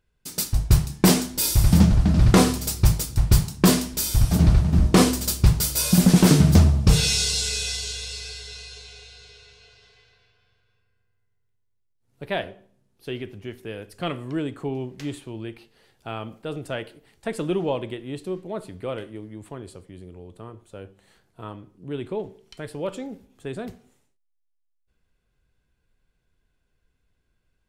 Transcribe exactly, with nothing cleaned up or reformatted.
Okay, so you get the drift there. It's kind of a really cool, useful lick. Um, doesn't take, it takes a little while to get used to it, but once you've got it, you'll, you'll find yourself using it all the time. So um, really cool. Thanks for watching. See you soon.